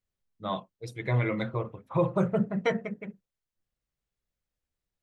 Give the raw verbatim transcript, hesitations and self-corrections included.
No, explícamelo mejor, por favor.